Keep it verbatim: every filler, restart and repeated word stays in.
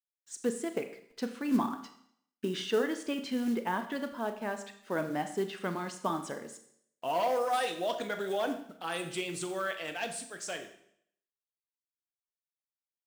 specific to Fremont. Be sure to stay tuned after the podcast for a message from our sponsors. All right, welcome everyone. I am James Orr, and I'm super excited